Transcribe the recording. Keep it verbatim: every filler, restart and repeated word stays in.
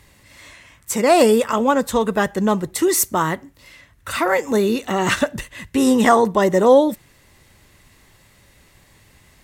Today, I want to talk about the number two spot, currently uh, being held by that old